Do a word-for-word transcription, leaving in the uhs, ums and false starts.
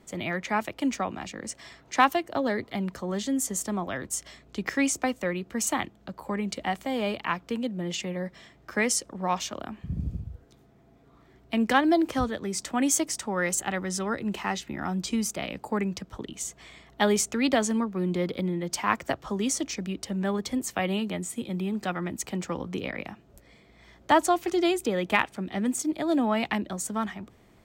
and air traffic control measures, traffic alert and collision system alerts decreased by thirty percent, according to F A A Acting Administrator Chris Rochelle. And gunmen killed at least twenty-six tourists at a resort in Kashmir on Tuesday, according to police. At least three dozen were wounded in an attack that police attribute to militants fighting against the Indian government's control of the area. That's all for today's Daily Cat. From Evanston, Illinois, I'm Ilse von Heimberg.